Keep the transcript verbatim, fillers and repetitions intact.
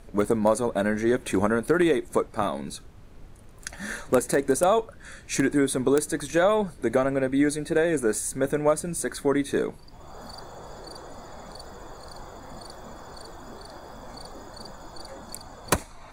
with a muzzle energy of two hundred thirty-eight foot-pounds. Let's take this out, shoot it through some ballistics gel. The gun I'm going to be using today is the Smith and Wesson six forty-two.